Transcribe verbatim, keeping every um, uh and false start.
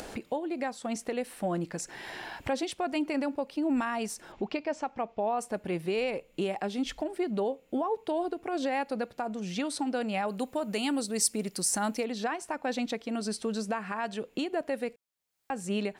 ou ligações telefônicas. Para a gente poder entender um pouquinho mais o que, que essa proposta prevê, a gente convidou o autor do projeto, o deputado Gilson Daniel, do Podemos do Espírito Santo, e ele já está com a gente aqui nos estúdios da rádio e da T V Brasília.